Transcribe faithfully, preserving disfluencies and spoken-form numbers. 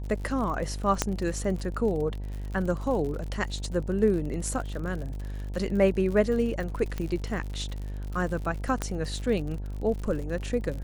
The car is fastened to the centre cord and the whole attached to the balloon in such a manner that it may be readily and quickly detached, either by cutting a string or pulling a trigger.